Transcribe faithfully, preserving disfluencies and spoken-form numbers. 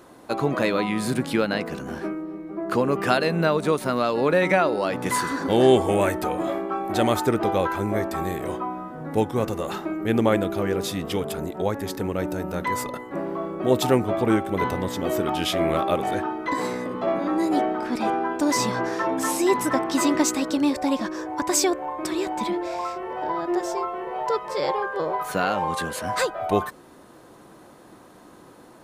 今回は譲る気はないからな。この可憐なお嬢さんは俺がお相手する。おお、ホワイト。邪魔してるとかは考えてねえよ。僕はただ目の前の可愛らしい嬢ちゃんにお相手してもらいたいだけさ。もちろん心ゆくまで楽しませる自信はあるぜ。何これ、どうしよう。スイーツが擬人化したイケメンふたりが私を取り合ってる。私どっち選ぼう。さあお嬢さん。はい。僕